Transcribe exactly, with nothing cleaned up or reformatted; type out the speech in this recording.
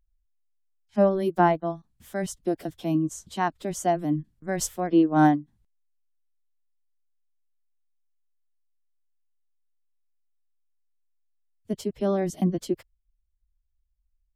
Holy Bible, First Book of Kings, chapter seven, verse forty-one. The two pillars and the two